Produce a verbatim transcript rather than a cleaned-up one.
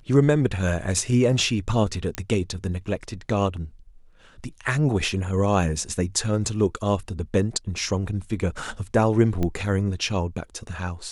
He remembered her as he and she parted at the gate of the neglected garden, the anguish in her eyes as they turned to look after the bent and shrunken figure of Dalrymple carrying the child back to the house.